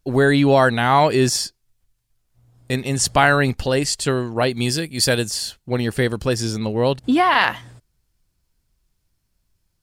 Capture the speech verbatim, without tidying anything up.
where you are now is an inspiring place to write music? You said it's one of your favorite places in the world. Yeah.